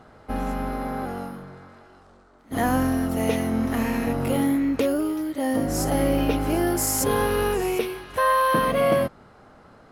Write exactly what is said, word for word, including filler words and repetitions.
Nothing I can do to save you, sorry about it.